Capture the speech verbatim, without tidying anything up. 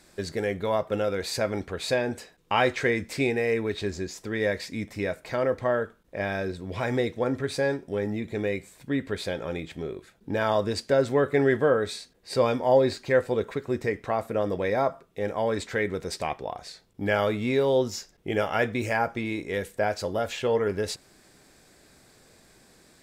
is going to go up another seven percent. I trade T N A, which is its three X E T F counterpart, as why make one percent when you can make three percent on each move. Now, this does work in reverse, so I'm always careful to quickly take profit on the way up and always trade with a stop loss. Now, yields, you know, I'd be happy if that's a left shoulder. This